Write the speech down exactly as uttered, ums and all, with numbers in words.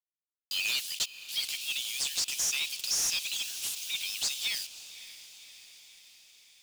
Magic Money users can save up to seven hundred forty dollars a year.